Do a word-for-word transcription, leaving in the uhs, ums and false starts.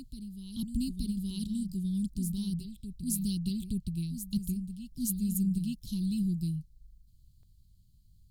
ਆਪਣੇ ਪਰਿਵਾਰ ਨੂੰ ਗਵਾਉਣ ਤੋਂ ਬਾਅਦ ਉਸ ਦਾ ਦਿਲ ਟੁੱਟ ਗਿਆ ਅਤੇ ਉਸ ਦੀ ਜ਼ਿੰਦਗੀ ਖਾਲੀ ਹੋ ਗਈ।